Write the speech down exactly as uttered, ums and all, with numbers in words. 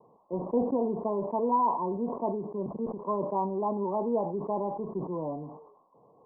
Espezialista bezala aldizkari zientifikoetan lan ugari argitaratu zituen.